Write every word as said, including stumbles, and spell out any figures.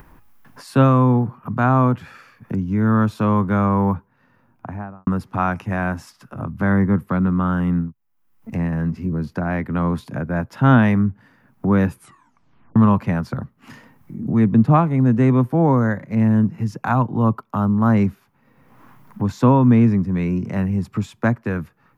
So about a year or so ago, I had on this podcast a very good friend of mine, and he was diagnosed at that time with terminal cancer. We had been talking the day before, and his outlook on life was so amazing to me, and his perspective